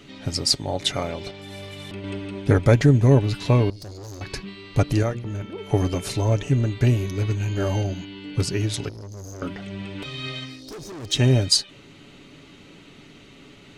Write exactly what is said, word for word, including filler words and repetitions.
as a small child. Their bedroom door was closed and locked, but the argument over the flawed human being living in their home was easily ignored. Give them a chance.